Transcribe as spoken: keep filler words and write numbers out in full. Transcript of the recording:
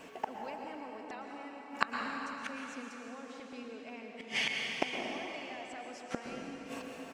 with him or without him, I'm here to praise you, to worship you. And, and one day as I was praying,